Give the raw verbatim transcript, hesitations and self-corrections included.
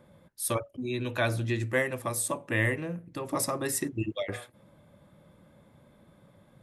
Só que no caso do dia de perna, eu faço só perna, então eu faço A B C D, eu acho.